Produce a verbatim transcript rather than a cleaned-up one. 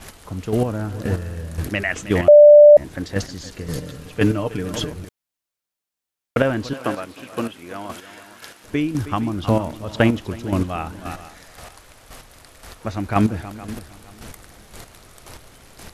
komme til ord der. Øh, men altså, det var en fantastisk øh, spændende oplevelse. Og der var en tidspunkt, var den tyske Bundesliga over benhammernes hår, og træningskulturen var, var som kampe.